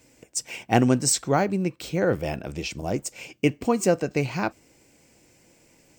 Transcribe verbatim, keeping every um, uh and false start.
And when describing the caravan of the Ishmaelites, it points out that they have